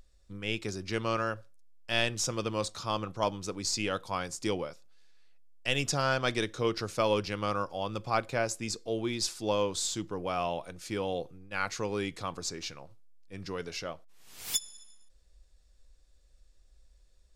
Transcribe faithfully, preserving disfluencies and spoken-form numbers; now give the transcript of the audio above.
make as a gym owner, and some of the most common problems that we see our clients deal with. Anytime I get a coach or fellow gym owner on the podcast, these always flow super well and feel naturally conversational. Enjoy the show.